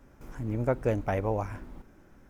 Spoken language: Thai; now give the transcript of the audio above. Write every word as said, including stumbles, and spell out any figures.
อันนี้มันก็เกินไปปะวะ